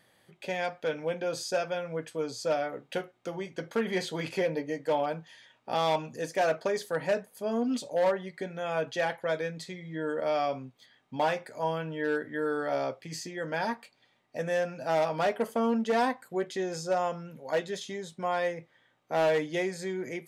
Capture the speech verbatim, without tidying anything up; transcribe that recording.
Camp and Windows seven, which was uh, took the week, the previous weekend to get going. Um, it's got a place for headphones, or you can uh, jack right into your um, mic on your your uh, P C or Mac, and then uh, a microphone jack, which is um, I just used my uh, Yaesu eight